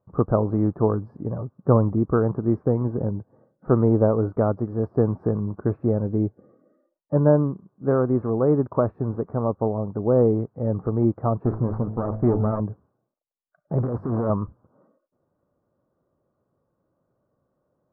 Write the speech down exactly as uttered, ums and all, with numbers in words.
propels you towards, you know, going deeper into these things. And for me, that was God's existence and Christianity. And then there are these related questions that come up along the way. And for me, consciousness and philosophy of mind, I guess, is um